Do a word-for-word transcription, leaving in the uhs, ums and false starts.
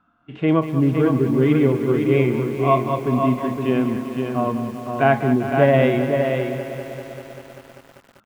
He came up to New Britain radio for a game uh, up in Dietrich Gym um, back in the day.